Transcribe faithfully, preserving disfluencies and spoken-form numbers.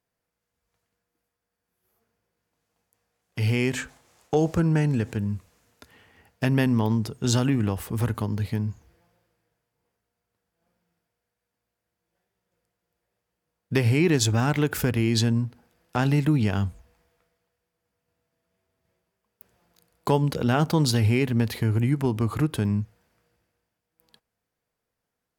Heer, open mijn lippen, en mijn mond zal uw lof verkondigen. De Heer is waarlijk verrezen. Alleluia. Komt, laat ons de Heer met gejubel begroeten.